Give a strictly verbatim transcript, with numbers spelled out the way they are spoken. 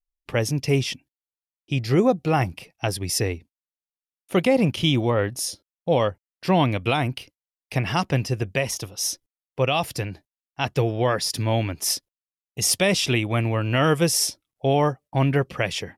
presentation. He drew a blank, as we say. Forgetting key words, or drawing a blank, can happen to the best of us, but often at the worst moments, especially when we're nervous or under pressure.